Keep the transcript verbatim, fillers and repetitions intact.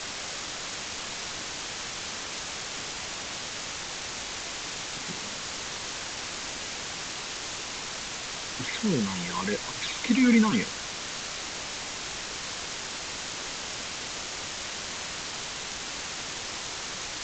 そうなんや、あれ、スキル寄りなんや。